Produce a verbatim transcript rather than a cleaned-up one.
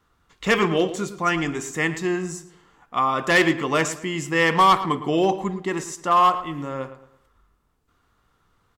Kevin Walters playing in the centres. Uh, David Gillespie's there. Mark McGaw couldn't get a start in the